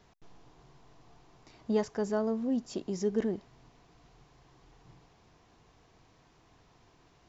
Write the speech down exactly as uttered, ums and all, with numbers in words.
я сказала выйти из игры